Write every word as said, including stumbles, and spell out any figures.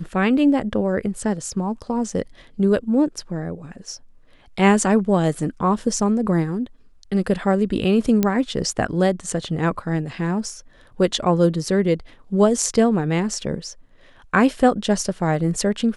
Finding that door inside a small closet, knew at once where I was. As I was an office on the ground, and it could hardly be anything righteous that led to such an outcry in the house, which, although deserted, was still my master's, I felt justified in searching